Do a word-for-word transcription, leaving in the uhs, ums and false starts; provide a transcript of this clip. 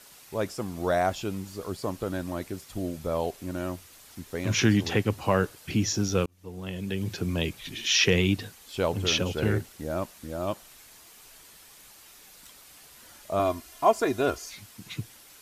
like some rations or something in like his tool belt, you know. Some fancy I'm sure you take apart pieces of the landing to make shade, shelter, and shelter. And shade. Yep, yep. Um, I'll say this: